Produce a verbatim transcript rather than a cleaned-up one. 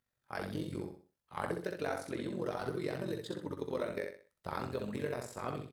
ஐயோ, அடுத்த கிளாஸ்லயும் ஒரு அருமையான லெக்சர் கொடுக்க போறாங்க. தாங்க முடியலடா சாமி.